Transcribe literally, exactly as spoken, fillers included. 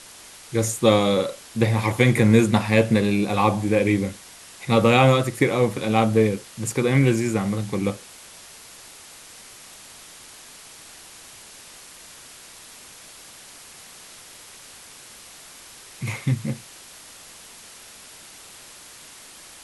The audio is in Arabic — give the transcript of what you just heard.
يا اسطى، ده احنا حرفيا كنزنا حياتنا للالعاب دي تقريبا. احنا ضيعنا وقت كتير قوي في الالعاب ديت، بس كانت ايام لذيذه عامه كلها.